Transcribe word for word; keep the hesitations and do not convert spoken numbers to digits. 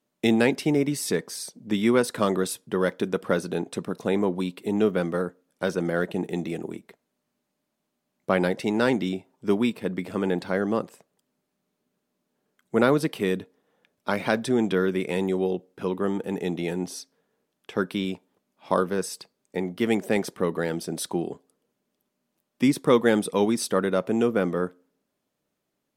In nineteen eighty-six, the U S Congress directed the President to proclaim a week in November as American Indian Week. By nineteen ninety, the week had become an entire month. When I was a kid, I had to endure the annual Pilgrim and Indians, Turkey, Harvest, and Giving Thanks programs in school. These programs always started up in November,